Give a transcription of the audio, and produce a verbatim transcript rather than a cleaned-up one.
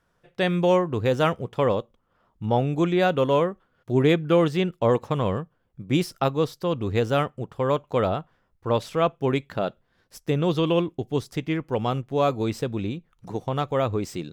ছেপ্টেম্বৰ দুহেজাৰ ওঠৰত মংগোলিয়া দলৰ পুৰেৱডৰ্জিন অৰখনৰ বিশ আগষ্ট দুহেজাৰ ওঠৰত কৰা প্ৰস্ৰাৱ পৰীক্ষাত ষ্টেন'জোলল উপস্থিতিৰ প্ৰমাণ পোৱা গৈছে বুলি ঘোষণা কৰা হৈছিল।